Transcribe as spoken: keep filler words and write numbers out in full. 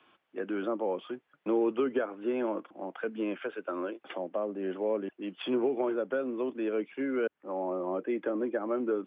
il y a deux ans passés. Nos deux gardiens ont, ont très bien fait cette année. Si on parle des joueurs, les, les petits nouveaux qu'on les appelle, nous autres, les recrues, euh, ont, ont été étonnés quand même de,